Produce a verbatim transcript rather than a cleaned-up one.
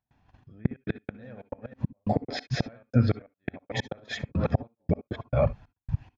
Rio de Janeiro war in kurzer Zeit sogar die Hauptstadt von Portugal.